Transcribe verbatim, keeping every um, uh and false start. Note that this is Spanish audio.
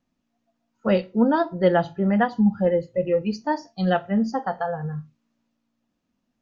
Fue una de las primeras mujeres periodistas en la prensa catalana.